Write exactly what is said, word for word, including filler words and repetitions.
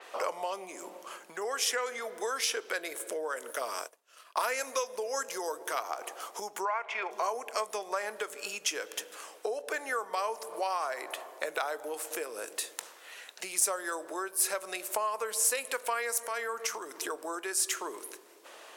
among you, nor shall you worship any foreign god. I am the Lord your God, who brought you out of the land of Egypt. Open your mouth wide, and I will fill it. These are your words, Heavenly Father. Sanctify us by your truth. Your word is truth.